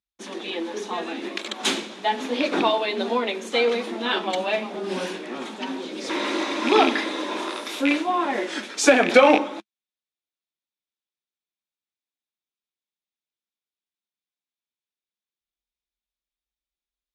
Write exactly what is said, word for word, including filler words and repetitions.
Will be in this hallway. That's the hick hallway in the morning. Stay away from that hallway. Look! Free water! Sam, don't!